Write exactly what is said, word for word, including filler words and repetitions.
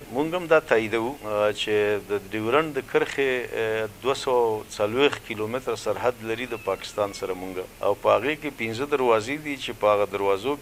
مونږ هم دا تاییدوو چې د ډیورنډ د کرښې دوه سوه څلوېښت کیلومتره سرحد لري د پاکستان سره مونږ او په هغې کې پنځه دروازې دي چې په هغه دروازو